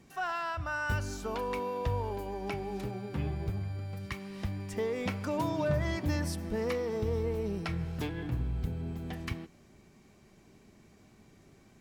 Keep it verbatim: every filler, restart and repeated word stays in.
Find my soul, take away this pain.